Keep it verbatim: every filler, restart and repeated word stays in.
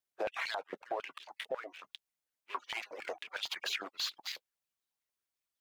that had reported employment in female domestic services.